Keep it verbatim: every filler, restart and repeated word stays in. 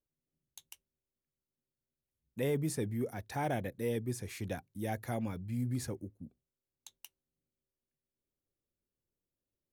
Ɗaya bisa biyu a tara da ɗaya bisa shida ya kama biyu bisa uku.